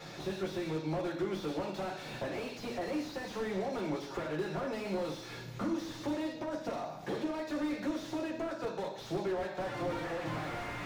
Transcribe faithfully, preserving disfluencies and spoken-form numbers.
It's interesting with Mother Goose. At one time, an eighth century woman was credited. Her name was Goose-Footed Bertha. Would you like to read Goose-Footed Bertha books? We'll be right back for the